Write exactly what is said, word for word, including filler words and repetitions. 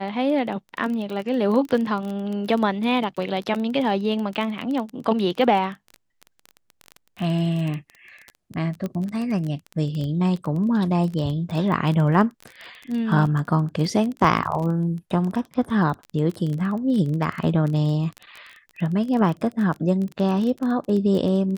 thấy là đọc âm nhạc là cái liều thuốc tinh thần cho mình ha, đặc biệt là trong những cái thời gian mà căng thẳng trong công việc các bà. À, à tôi cũng thấy là nhạc Việt hiện nay cũng ờ, đa dạng thể loại đồ lắm. Ừ. Ờ, mà còn kiểu sáng tạo trong cách kết hợp giữa truyền thống với hiện đại đồ nè. Rồi mấy cái bài kết hợp dân ca, hip hop, e đê em